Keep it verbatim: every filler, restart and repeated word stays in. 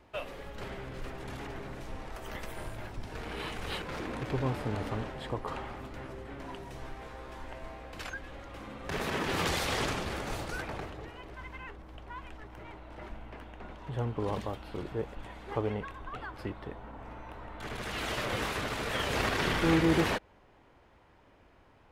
オートバスの近くか。ジャンプは×で壁についているいる